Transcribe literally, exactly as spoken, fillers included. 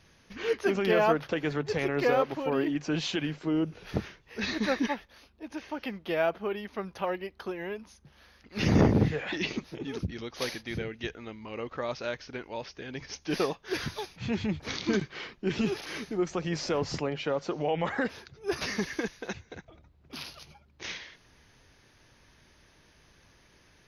He's like he has to take his retainers out before hoodie. he eats his shitty food. It's a, it's a fucking Gap hoodie from Target clearance. Yeah. he, he, he looks like a dude that would get in a motocross accident while standing still. he, he looks like he sells slingshots at Walmart.